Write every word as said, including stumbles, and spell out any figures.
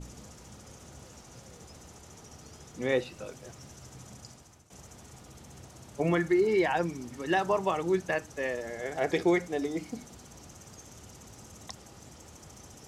ماشي طيب يعني. امال بايه يا عم؟ لا باربع رجول هت هتخوتنا ليه؟